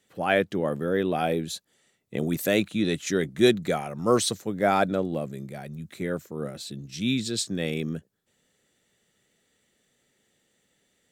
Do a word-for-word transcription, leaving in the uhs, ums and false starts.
apply it to our very lives. And we thank you that you're a good God, a merciful God, and a loving God, and you care for us. In Jesus' name,